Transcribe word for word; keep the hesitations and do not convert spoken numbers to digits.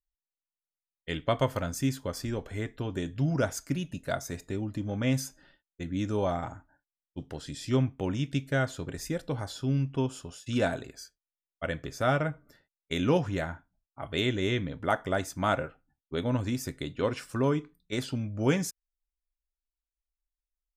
El Papa Francisco ha sido objeto de duras críticas este último mes debido a su posición política sobre ciertos asuntos sociales. Para empezar, elogia a B L M, Black Lives Matter. Luego nos dice que George Floyd es un buen